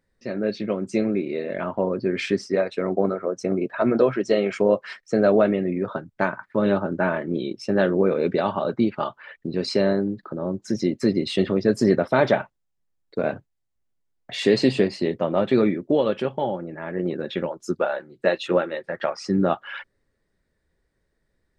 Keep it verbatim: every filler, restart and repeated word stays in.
前的这种经理，然后就是实习啊、学生工的时候经理，他们都是建议说，现在外面的雨很大，风也很大，你现在如果有一个比较好的地方，你就先可能自己自己寻求一些自己的发展，对，学习学习，等到这个雨过了之后，你拿着你的这种资本，你再去外面再找新的